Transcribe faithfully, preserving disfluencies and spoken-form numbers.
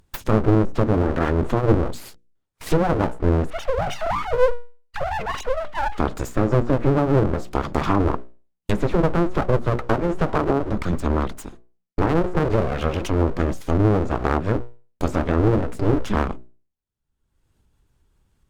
Studies to the modern forums. Siła obecnych czwarty sezon zafinalujemy z Bahama. Jesteśmy do Państwa od listopada do końca marca. Mając nadzieję, że życzymy Państwu miłej zabawy, pozdrawiamy mocniejcza.